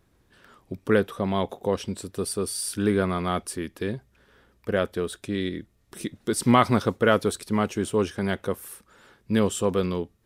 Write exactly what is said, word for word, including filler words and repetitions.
оплетоха малко кошницата с Лига на нациите, приятелски, смахнаха приятелските мачове и сложиха някакъв не особено